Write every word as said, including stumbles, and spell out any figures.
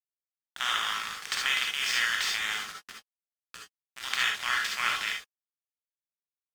um, to make it easier to look at large file